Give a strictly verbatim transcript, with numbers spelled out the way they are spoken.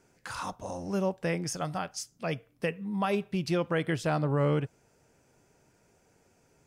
couple little things that I'm not like, that might be deal breakers down the road.